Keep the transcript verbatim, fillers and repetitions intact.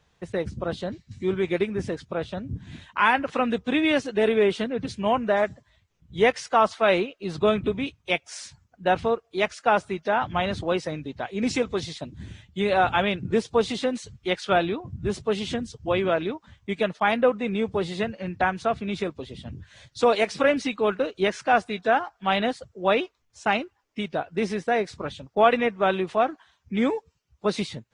is the expression. You will be getting this expression. And from the previous derivation, it is known that x cos phi is going to be x. Therefore, x cos theta minus y sin theta. Initial position. Uh, I mean, this position's x value, this position's y value. You can find out the new position in terms of initial position. So, x prime is equal to x cos theta minus y sin theta. This is the expression. Coordinate value for new position.